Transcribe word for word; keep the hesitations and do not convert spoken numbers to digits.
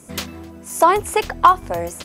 SoundSick offers